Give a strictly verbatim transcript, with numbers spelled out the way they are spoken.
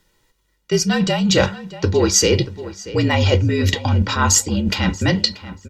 "There's no danger," the boy said, when they had moved on past the encampment.